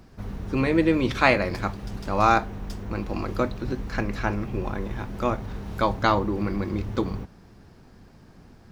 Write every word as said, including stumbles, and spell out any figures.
คือไม่ไม่ได้มีไข้อะไรนะครับแต่ว่ามันผมมันก็รู้สึกคันๆหัวอย่างเงี้ยครับก็เกาๆดูมันเหมือนมีตุ่ม